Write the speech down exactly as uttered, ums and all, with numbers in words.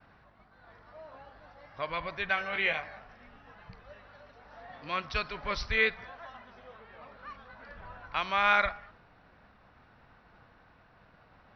সভাপতি ডাঙৰীয়া, মঞ্চত উপস্থিত আমাৰ